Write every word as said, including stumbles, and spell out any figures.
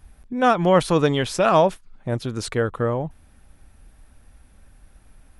"Not more so than yourself," answered the Scarecrow.